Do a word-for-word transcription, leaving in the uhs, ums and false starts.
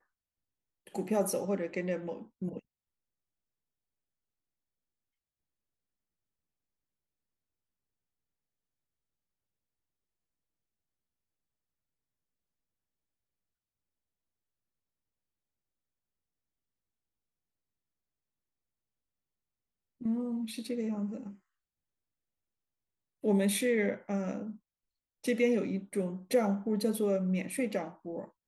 股票走，或者跟着某某。嗯，是这个样子的。我们是呃，这边有一种账户叫做免税账户，